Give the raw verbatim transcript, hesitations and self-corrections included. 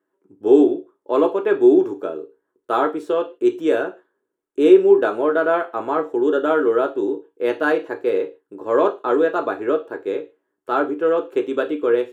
বৌ অলপতে বৌ ঢুকাল, তাৰ পিছত এতিয়া এই মোৰ ডাঙৰ দাদাৰ আমাৰ সৰু দাদাৰ ল'ৰাটো এটাই থাকে ঘৰত আৰু এটা বাহিৰত থাকে, তাৰ ভিতৰত খেতি বাতি কৰে।